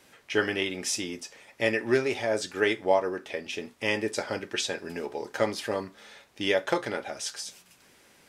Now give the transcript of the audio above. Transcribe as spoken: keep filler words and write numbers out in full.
germinating seeds, and it really has great water retention, and it's one hundred percent renewable. It comes from the uh, coconut husks.